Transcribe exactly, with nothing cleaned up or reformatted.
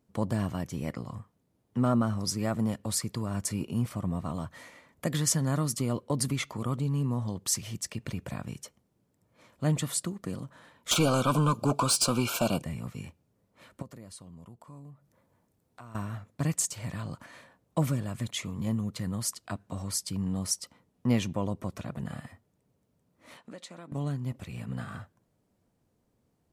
podávať jedlo. Mama ho zjavne o situácii informovala, takže sa na rozdiel od zvyšku rodiny mohol psychicky pripraviť. Len čo vstúpil, šiel rovno ku koscovi Faradeyovi. Potriasol mu rukou a predstieral oveľa väčšiu nenútenosť a pohostinnosť, než bolo potrebné. Večera bola nepríjemná.